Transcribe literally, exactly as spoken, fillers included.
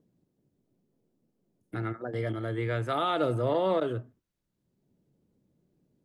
No, no, no la digas, no la digas. ¡Ah, los dos!